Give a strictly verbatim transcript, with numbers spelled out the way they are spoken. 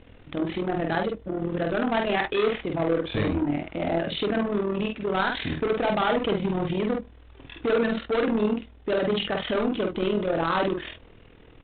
Então, assim, na verdade, o vereador não vai ganhar esse valor, né? É, chega num líquido lá, Sim. pelo trabalho que é desenvolvido, pelo menos por mim, pela dedicação que eu tenho de horário,